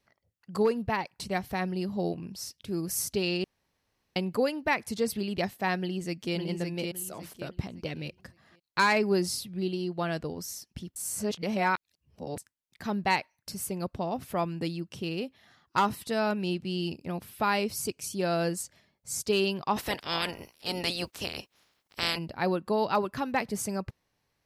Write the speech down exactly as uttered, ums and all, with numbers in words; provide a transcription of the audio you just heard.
going back to their family homes to stay and going back to just really their families again in the midst of the pandemic. I was really one of those people who come back to Singapore from the U K after maybe, you know, five, six years staying off and on in the U K. And I would go, I would come back to Singapore